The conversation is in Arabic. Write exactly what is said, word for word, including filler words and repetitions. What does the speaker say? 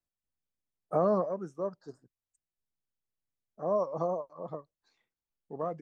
اه اه بالظبط. اه اه اه. وبعد